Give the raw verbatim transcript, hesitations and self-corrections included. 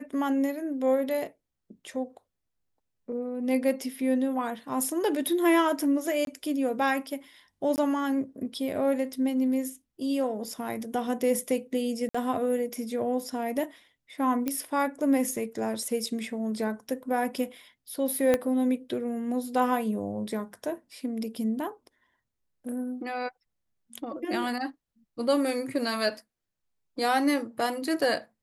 öğretmenlerin böyle çok e, negatif yönü var. Aslında bütün hayatımızı etkiliyor. Belki o zamanki öğretmenimiz iyi olsaydı, daha destekleyici, daha öğretici olsaydı şu an biz farklı meslekler seçmiş olacaktık. Belki sosyoekonomik durumumuz daha iyi olacaktı şimdikinden. Ee, Evet, o- yani bu da mümkün, evet. Yani bence de